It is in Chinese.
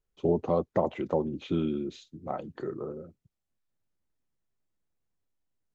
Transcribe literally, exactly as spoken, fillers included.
说他大学到底是哪一个了。